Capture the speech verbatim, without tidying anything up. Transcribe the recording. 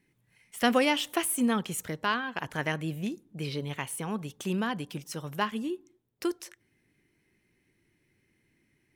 C'est un voyage fascinant qui se prépare à travers des vies, des générations, des climats, des cultures variées, toutes